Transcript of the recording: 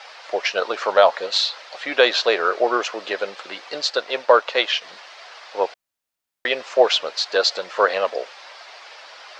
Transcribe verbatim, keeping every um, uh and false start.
Fortunately for Malchus, a few days later orders were given for the instant embarkation of reinforcements destined for Hannibal.